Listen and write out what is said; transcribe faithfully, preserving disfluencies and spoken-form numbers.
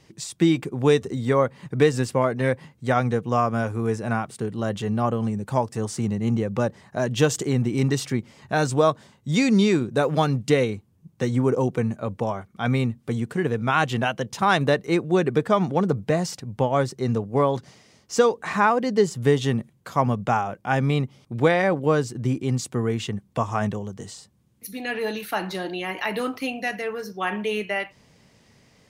speak with your business partner, Yangdip Lama, who is an absolute legend, not only in the cocktail scene in India, but uh, just in the industry as well. You knew that one day that you would open a bar. I mean, but you couldn't have imagined at the time that it would become one of the best bars in the world. So how did this vision come about? I mean, where was the inspiration behind all of this? It's been a really fun journey. I, I don't think that there was one day that